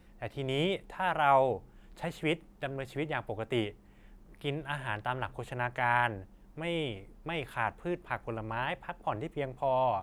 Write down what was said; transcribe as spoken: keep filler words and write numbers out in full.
แต่ทีนี้ถ้าเราใช้ชีวิตดำเนินชีวิตอย่างปกติกินอาหารตามหลักโภชนาการไม่ไม่ขาดพืชผักผลไม้พักผ่อนที่เพียงพอ